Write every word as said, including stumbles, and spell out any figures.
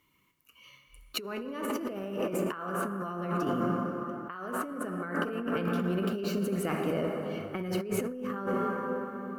Joining us today is Allison Lawler-Dean. Allison is a marketing and communications executive and has recently held